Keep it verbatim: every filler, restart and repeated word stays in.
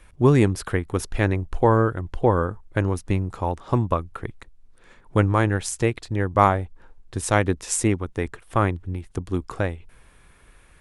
Williams Creek was panning poorer and poorer and was being called Humbug Creek, when miners staked nearby decided to see what they could find beneath the blue clay.